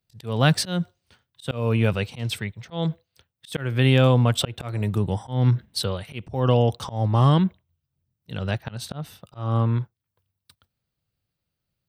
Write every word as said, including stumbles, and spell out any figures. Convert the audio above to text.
to do Alexa. So you have like hands-free control. Start a video, much like talking to Google Home. So like, hey, Portal, call mom, you know, that kind of stuff. Um,